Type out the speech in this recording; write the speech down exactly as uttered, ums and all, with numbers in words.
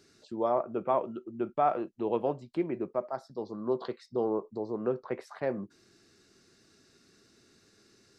tu vois, de pas, de, de pas de revendiquer, mais de ne pas passer dans un autre, ex, dans, dans un autre extrême.